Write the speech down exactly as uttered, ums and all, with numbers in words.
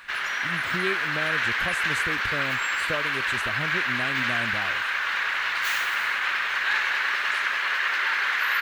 You can create and manage a custom estate plan starting at just one hundred ninety-nine dollars.